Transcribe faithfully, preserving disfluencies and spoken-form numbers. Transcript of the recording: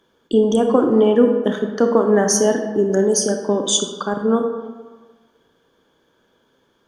Indiako Nehru, Egiptoko Nasser, Indonesiako Sukarno...